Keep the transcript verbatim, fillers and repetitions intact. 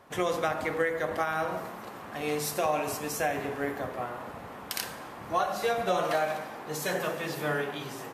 Close back your breaker pan and you install this beside your breaker pan. Once you have done that, the setup is very easy.